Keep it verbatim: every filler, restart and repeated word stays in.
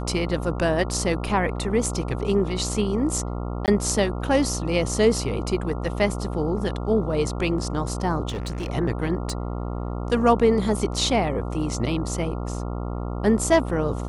expected of a bird so characteristic of English scenes, and so closely associated with the festival that always brings nostalgia to the emigrant. The robin has its share of these namesakes, and several of